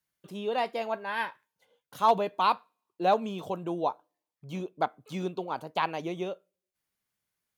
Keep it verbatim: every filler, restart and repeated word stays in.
ทีก็ได้แจ้งวัฒนะเข้าไปปั๊บแล้วมีคนดูอ่ะยืนแบบยืนตรงอัศจรรย์อ่ะเยอะ